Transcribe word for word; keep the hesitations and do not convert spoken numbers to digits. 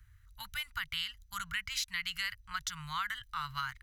உபேன் பட்டேல் ஒரு பிரிட்டிஷ் நடிகர் மற்றும் மாடல் ஆவார்.